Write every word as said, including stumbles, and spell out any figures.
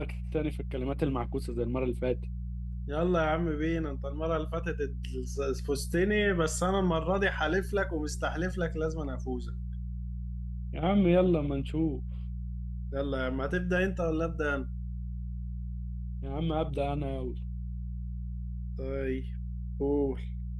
تاني في الكلمات المعكوسة زي المرة اللي فاتت. يلا يا عم بينا. انت المرة اللي فاتت ات- فزتني، بس انا المرة دي حالف لك ومستحلف لك لازم أنا افوزك. يا عم يلا ما نشوف. يلا يا عم، هتبدأ انت ولا ابدأ انا؟ يا عم أبدأ أنا يلا. طيب قول.